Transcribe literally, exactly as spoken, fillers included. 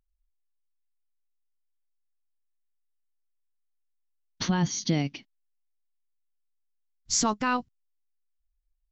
Plastic. 塑膠